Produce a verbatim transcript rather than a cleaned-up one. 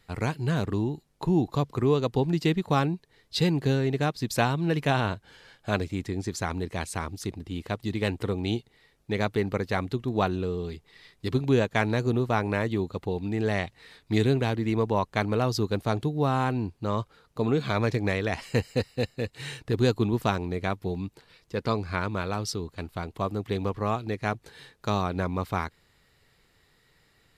ระน่ารู้คู่ครอบครัวกับผมดีเจพี่ขวัญเช่นเคยนะครับ สิบสามนาฬิกาห้านาทีถึง สิบสามนาฬิกาสามสิบนาทีครับอยู่ด้วยกันตรงนี้นะครับเป็นประจำทุกๆวันเลยอย่าเพิ่งเบื่อกันนะคุณผู้ฟังนะอยู่กับผมนี่แหละมีเรื่องราวดีๆมาบอกกันมาเล่าสู่กันฟังทุกวันเนาะก็ไม่รู้หามาจากไหนแหละ แต่เพื่อคุณผู้ฟังนะครับผมจะต้องหามาเล่าสู่กันฟังพร้อมทั้งเพลงเพราะๆนะครับก็นำมาฝาก